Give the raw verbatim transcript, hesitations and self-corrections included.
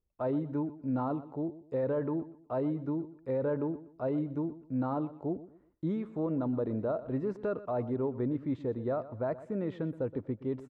ಐದು ನಾಲ್ಕು ಎರಡು ಐದು ಎರಡು ಐದು ನಾಲ್ಕು ಈ ಫೋನ್ ನಂಬರಿಂದ ರಿಜಿಸ್ಟರ್ ಆಗಿರೋ ಬೆನಿಫಿಷರಿಯ ವ್ಯಾಕ್ಸಿನೇಷನ್ ಸರ್ಟಿಫಿಕೇಟ್ಸ್